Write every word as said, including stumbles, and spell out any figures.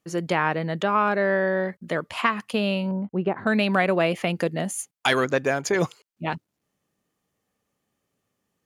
There's a dad and a daughter. They're packing. We get her name right away. Thank goodness. I wrote that down too. Yeah.